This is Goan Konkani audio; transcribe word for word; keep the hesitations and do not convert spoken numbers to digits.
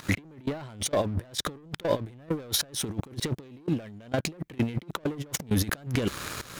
मल्टीमिडिया हांचो अभ्यास करून तो अभिनय वेवसाय सुरू करचे पयलीं लंडनांतल्या ट्रिनिटी कॉलेज ऑफ म्युझिकांत गेलो.